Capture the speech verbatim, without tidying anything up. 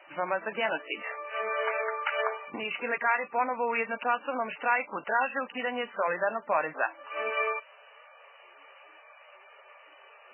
žrtvama za genocid. Niški lekari ponovo u jednočasovnom štrajku traže ukidanje solidarnog poreza.